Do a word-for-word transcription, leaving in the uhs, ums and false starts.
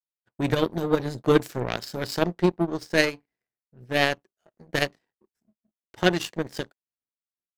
We don't know what is good for us. Or some people will say that that punishments are